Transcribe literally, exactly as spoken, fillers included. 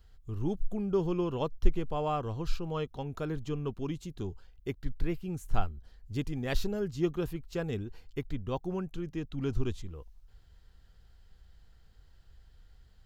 রূপকুণ্ড হল হ্রদ থেকে পাওয়া রহস্যময় কঙ্কালের জন্য পরিচিত একটি ট্রেকিং স্থান, যেটি ন্যাশনাল জিওগ্রাফিক চ্যানেল একটি ডকুমেন্টারিতে তুলে ধরেছিল।